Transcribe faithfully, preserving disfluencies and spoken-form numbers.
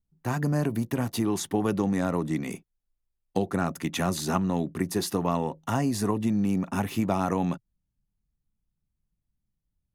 takmer vytratil z povedomia rodiny. O krátky čas za mnou pricestoval aj s rodinným archivárom.